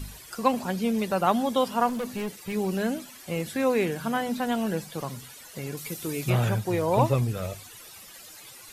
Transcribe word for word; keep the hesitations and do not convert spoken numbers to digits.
그건 관심입니다. 나무도 사람도 비, 비오는 예, 수요일 하나님 찬양 레스토랑 네, 이렇게 또 얘기해 아, 주셨고요. 감사합니다.